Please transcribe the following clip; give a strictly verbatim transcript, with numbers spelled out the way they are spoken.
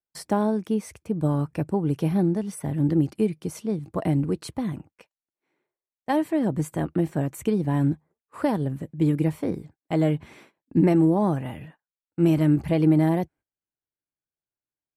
nostalgisk tillbaka på olika händelser under mitt yrkesliv på Endwich Bank. Därför har jag bestämt mig för att skriva en självbiografi, eller memoarer, med den preliminära